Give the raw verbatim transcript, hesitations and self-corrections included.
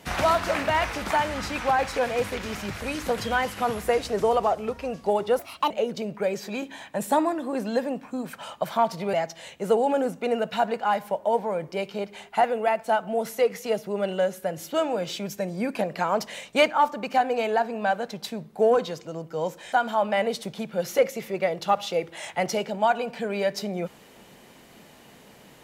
Welcome back to Tongue in Cheek right here on S A B C three. So tonight's conversation is all about looking gorgeous and aging gracefully. And someone who is living proof of how to do that is a woman who's been in the public eye for over a decade, having racked up more sexiest women lists and swimwear shoots than you can count. Yet after becoming a loving mother to two gorgeous little girls, somehow managed to keep her sexy figure in top shape and take a modeling career to new